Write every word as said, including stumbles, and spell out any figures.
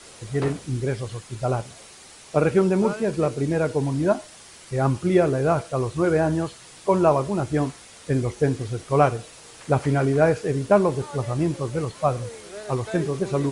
requieren ingresos hospitalarios. La región de Murcia es la primera comunidad que amplía la edad hasta los nueve años con la vacunación en los centros escolares. La finalidad es evitar los desplazamientos de los padres a los centros de salud